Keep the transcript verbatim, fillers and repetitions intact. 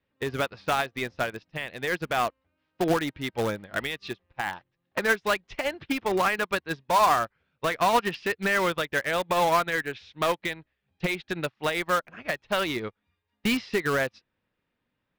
is about the size of the inside of this tent, and there's about forty people in there. I mean, it's just packed. And there's like ten people lined up at this bar, like all just sitting there with like their elbow on there, just smoking, tasting the flavor. And I gotta tell you, these cigarettes